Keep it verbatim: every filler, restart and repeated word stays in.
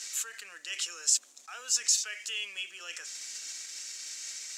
freaking ridiculous. I was expecting maybe like a